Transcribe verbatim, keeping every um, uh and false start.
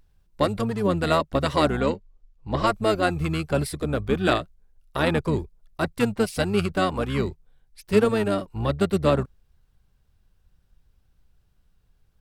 పంతొమ్మిది వందల పదహారులో మహాత్మాగాంధీని కలుసుకున్న బిర్లా ఆయనకు అత్యంత సన్నిహిత మరియు స్థిరమైన మద్దతుదారుడు.